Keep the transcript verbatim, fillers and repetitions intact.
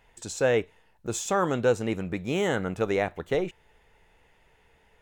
To say the sermon doesn't even begin until the application.